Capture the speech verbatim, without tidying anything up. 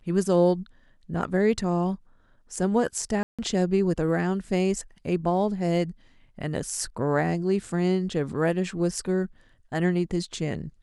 He was old, not very tall, somewhat stout and chubby, with a round face, a bald head, and a scraggly fringe of reddish whisker underneath his chin.